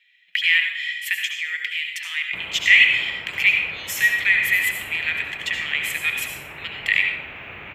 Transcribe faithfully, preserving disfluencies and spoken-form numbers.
p m Central European Time each day. Booking also closes on the eleventh of July, so that's